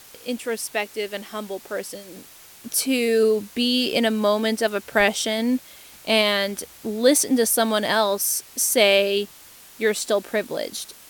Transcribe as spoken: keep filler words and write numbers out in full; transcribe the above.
introspective and humble person to be in a moment of oppression and listen to someone else say you're still privileged.